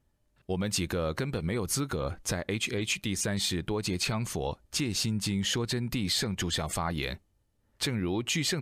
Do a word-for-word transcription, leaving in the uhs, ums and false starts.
我们几个根本没有资格在 H H 第三世多劫羌佛戒心经说真谛圣著上发言。正如巨圣